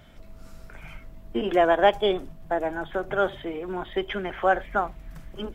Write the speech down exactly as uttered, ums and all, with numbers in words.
Sí, la verdad que para nosotros eh, hemos hecho un esfuerzo